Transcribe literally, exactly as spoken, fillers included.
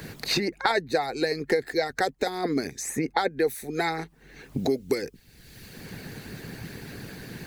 Tsi adza le ŋkekea katã me si aɖe fu na gogbe.